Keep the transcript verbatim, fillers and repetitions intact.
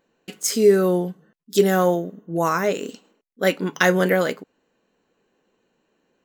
to, you know, why? Like, I wonder, like,